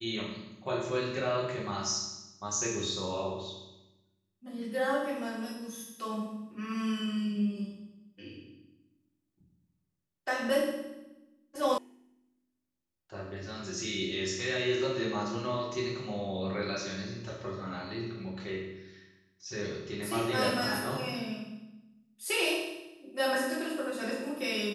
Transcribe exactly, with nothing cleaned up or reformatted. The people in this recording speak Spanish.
¿Y um, cuál fue el grado que más, más te gustó a vos? El grado que más me gustó. mm, tal vez Tal vez once, sí, es que ahí es donde más uno tiene como relaciones interpersonales y como que se tiene más sí, libertad, además ¿no? que sí, además siento que los profesores como que